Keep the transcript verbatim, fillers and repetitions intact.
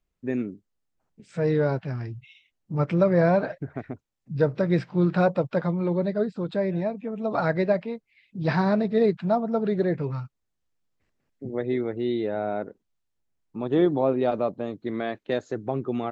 दिन। सही बात है भाई। मतलब यार, जब तक स्कूल था तब तक हम लोगों ने कभी सोचा ही नहीं यार कि मतलब आगे जाके यहाँ आने के लिए इतना मतलब रिग्रेट होगा। वही वही यार। मुझे भी बहुत याद आते हैं कि मैं कैसे बंक